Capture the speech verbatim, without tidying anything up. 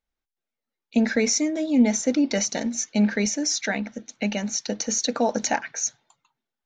Increasing the unicity distance increases strength against statistical attacks.